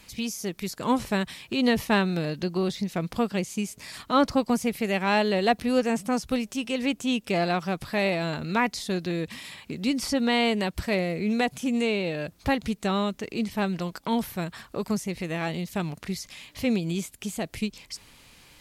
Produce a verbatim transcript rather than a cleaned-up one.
puisse, puisqu'enfin, une femme de gauche, une femme progressiste, entre au Conseil fédéral, la plus haute instance politique helvétique. Alors, après un match de, d'une semaine, après une matinée palpitante, une femme donc enfin au Conseil fédéral, une femme en plus féministe qui s'appuie